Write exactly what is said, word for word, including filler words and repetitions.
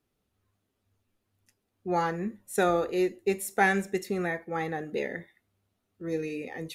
One. So it it spans between like wine and beer, really, and